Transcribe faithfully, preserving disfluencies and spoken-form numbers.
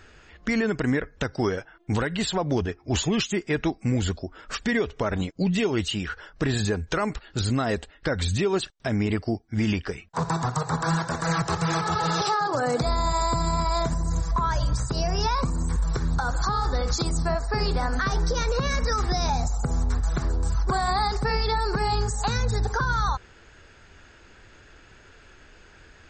Пели, например, такое: «Враги свободы, услышьте эту музыку. Вперед, парни, уделайте их. Президент Трамп знает, как сделать Америку великой».